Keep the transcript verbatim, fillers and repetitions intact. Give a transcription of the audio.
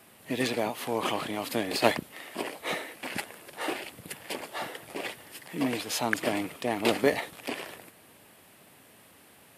It is about four o'clock in the afternoon, so it means the sun's going down a little bit.